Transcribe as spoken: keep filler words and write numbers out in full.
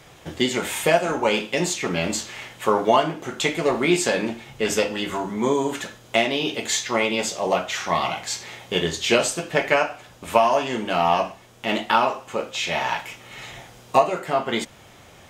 These are featherweight instruments for one particular reason, is that we've removed any extraneous electronics. It is just the pickup, volume knob, and output jack. Other companies